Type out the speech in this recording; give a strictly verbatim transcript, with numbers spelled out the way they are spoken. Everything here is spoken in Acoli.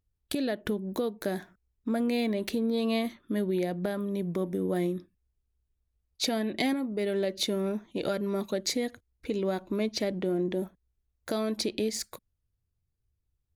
ki latuk gogga ma ngene ki nyinge me wi abam ni Bobi Wine. Con en obedo lacung i ot moko cik pi lwak me Chadongo, Kaunti East.